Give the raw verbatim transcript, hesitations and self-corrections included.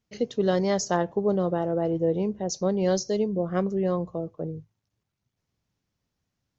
طولانی از سرکوب و نابرابری داریم، پس ما نیاز داریم با هم روی آن کار کنیم.